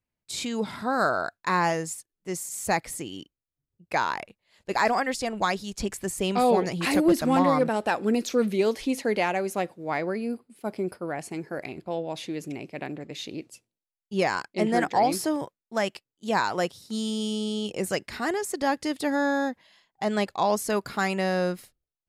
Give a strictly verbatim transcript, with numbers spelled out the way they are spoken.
to her as this sexy guy. Like, I don't understand why he takes the same oh, form that he took with the mom. I was wondering about that. When it's revealed he's her dad, I was like, why were you fucking caressing her ankle while she was naked under the sheets? Yeah. And then dream? also, like, yeah, like, he is, like, kind of seductive to her and, like, also kind of